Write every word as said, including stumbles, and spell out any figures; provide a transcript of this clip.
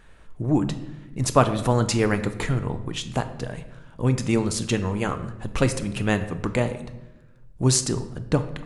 Wood, in spite of his volunteer rank of colonel, which that day, owing to the illness of General Young, had placed him in command of a brigade, was still a doctor.